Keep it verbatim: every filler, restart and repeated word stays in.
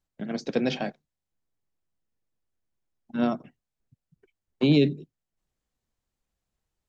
احنا ما استفدناش حاجه. آه. هي